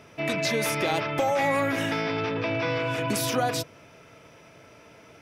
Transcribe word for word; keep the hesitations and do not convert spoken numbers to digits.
Just got bored and stretched